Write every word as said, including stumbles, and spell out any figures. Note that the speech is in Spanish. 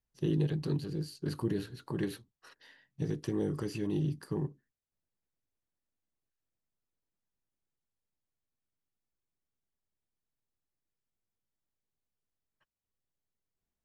de dinero. Entonces es, es curioso, es curioso ese tema de educación y cómo...